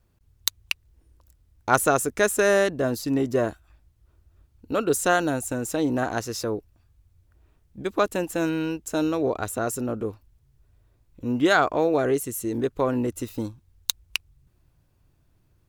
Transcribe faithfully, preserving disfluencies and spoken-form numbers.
Asase kɛsɛɛ da nsu no agya. Ne do saa na nsensan nyinaa ahyehyɛw. Bepɔw tententen no wɔ asase no do. Ndua a ɔwoware sisi bepɔw no n'etifi.